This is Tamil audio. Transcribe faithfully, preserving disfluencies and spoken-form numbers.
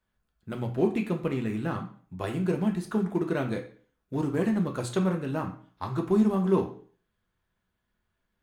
நம்ம போட்டி கம்பெனில எல்லாம் பயங்கரமா டிஸ்கவுண்ட் குடுக்கறாங்க. ஒருவேளை நம்ம கஸ்டமருங்க எல்லாம் அங்க போயிருவாங்களோ?